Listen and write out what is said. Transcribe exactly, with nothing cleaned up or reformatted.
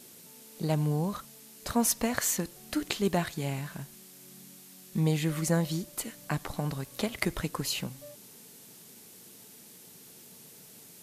L'amour transperce toutes les barrières, mais je vous invite à prendre quelques précautions.